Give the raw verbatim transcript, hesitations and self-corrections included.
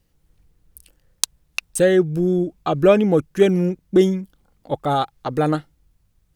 Saibu ablau ni mo cuenmu kpeing oka ablana.